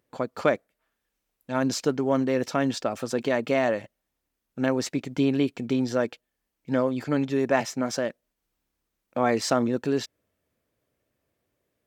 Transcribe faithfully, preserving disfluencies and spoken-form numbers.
quite quick. I understood the one day at a time stuff. I was like, yeah, I get it. And I would speak to Dean Leake, and Dean's like, you know, you can only do your best. And I said, all right, Sam, you look at this.